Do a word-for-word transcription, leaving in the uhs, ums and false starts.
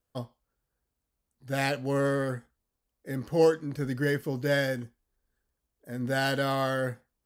that were important to the Grateful Dead and that are